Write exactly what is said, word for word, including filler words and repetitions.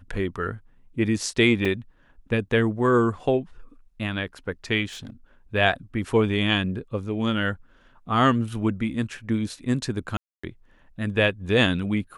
the paper, it is stated that there were hope and expectation that before the end of the winter, arms would be introduced into the country, and that then we